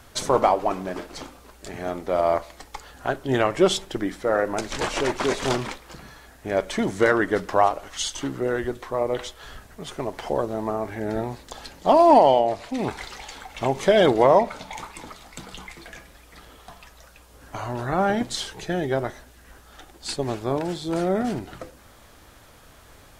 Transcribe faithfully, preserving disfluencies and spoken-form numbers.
for about one minute. And, uh, I, you know, just to be fair, I might as well shake this one. Yeah, two very good products. Two very good products. I'm just going to pour them out here. Oh, hmm. Okay, well. All right. Okay, got a, some of those there. And